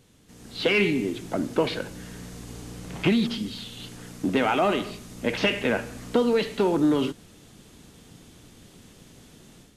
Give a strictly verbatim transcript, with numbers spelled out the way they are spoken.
serie espantosa, crisis de valores, etcétera. Todo esto nos